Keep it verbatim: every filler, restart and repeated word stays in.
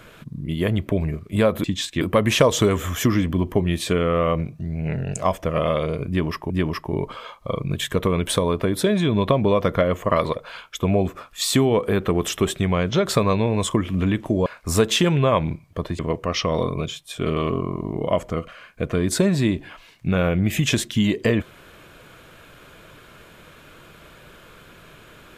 Я не помню. Я фактически пообещал, что я всю жизнь буду помнить автора, девушку, девушку, значит, которая написала эту рецензию, но там была такая фраза, что, мол, все это, вот, что снимает Джексон, оно насколько далеко. Зачем нам, вопрошала, значит, автор этой рецензии, мифические эльфы?